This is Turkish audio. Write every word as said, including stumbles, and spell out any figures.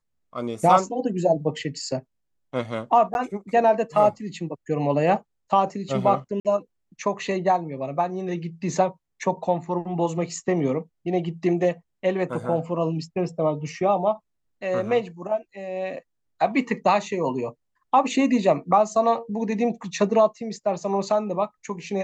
Hani Ya sen. aslında o da güzel bir bakış açısı. Hı hı. Abi ben Çünkü genelde hı tatil için bakıyorum olaya. Tatil hı için hı baktığımda çok şey gelmiyor bana. Ben yine de gittiysem çok konforumu bozmak istemiyorum. Yine gittiğimde hı elbette hı konfor alanım ister istemez düşüyor ama hı e, hı. mecburen e, ya bir tık daha şey oluyor. Abi şey diyeceğim. Ben sana bu dediğim çadırı atayım istersen onu sen de bak. Çok işine